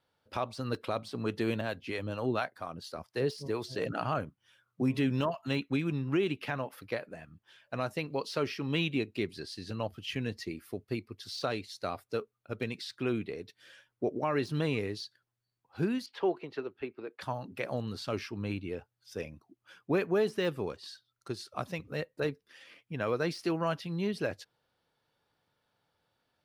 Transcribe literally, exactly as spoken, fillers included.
pubs and the clubs and we're doing our gym and all that kind of stuff, they're still okay. sitting at home. We do not need, we really cannot forget them. And I think what social media gives us is an opportunity for people to say stuff that have been excluded. What worries me is who's talking to the people that can't get on the social media thing? Where, where's their voice? Because I think that they've, you know, are they still writing newsletters?